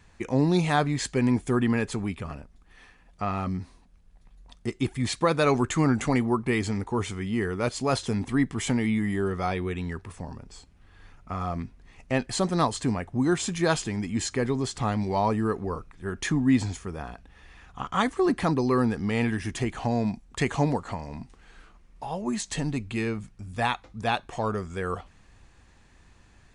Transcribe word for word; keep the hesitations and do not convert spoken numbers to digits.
We only have you spending thirty minutes a week on it. Um, if you spread that over two hundred twenty work days in the course of a year, that's less than three percent of your year evaluating your performance. Um, and something else too, Mike, we're suggesting that you schedule this time while you're at work. There are two reasons for that. I've really come to learn that managers who take home, take homework home always tend to give that, that part of their